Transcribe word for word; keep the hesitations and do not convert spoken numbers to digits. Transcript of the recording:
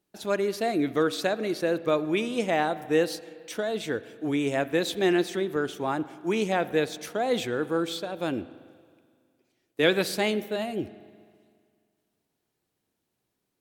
That's what he's saying. In verse seven, he says, but we have this treasure. We have this ministry, verse one. We have this treasure, verse seven. They're the same thing.